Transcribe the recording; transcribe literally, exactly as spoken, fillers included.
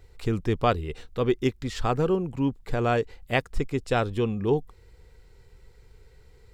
খেলতে পারে, তবে একটি সাধারণ গ্রুপ খেলায় এক থেকে চার জন লোক